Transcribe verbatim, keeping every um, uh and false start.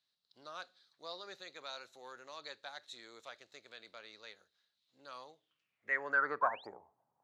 Not, well, let me think about it, Ford, and I'll get back to you if I can think of anybody later. No, they will never get back to you.